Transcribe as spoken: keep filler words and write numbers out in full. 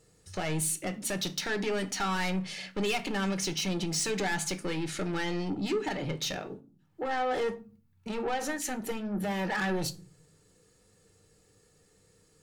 place at such a turbulent time when the economics are changing so drastically from when you had a hit show? Well, it it wasn't something that I was